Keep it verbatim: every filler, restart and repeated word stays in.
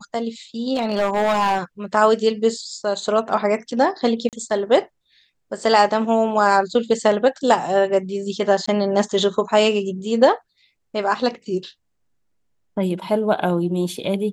مختلف فيه، يعني لو هو متعود يلبس شراط او حاجات كده خليكي في السلبات. بس لا، ادام هو على طول في سلبات، لا جددي كده عشان الناس تشوفه بحاجة جديدة، هيبقى احلى كتير. طيب حلوة قوي، ماشي ادي